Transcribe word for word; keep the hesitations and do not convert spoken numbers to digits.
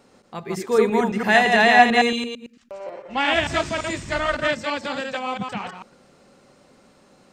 अब इसको इमोट दिखाया जाए या नहीं? मैं एक सौ पच्चीस करोड़ देशवासियों से जवाब चाहता